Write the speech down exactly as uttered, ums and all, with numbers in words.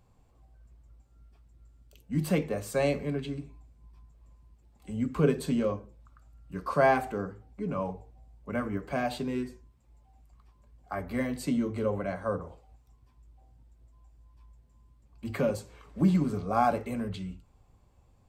You take that same energy and you put it to your, your craft or, you know, whatever your passion is, I guarantee you'll get over that hurdle. Because we use a lot of energy